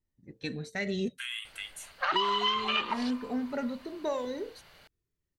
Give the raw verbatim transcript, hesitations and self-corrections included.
que eu gostaria. E um, um produto bom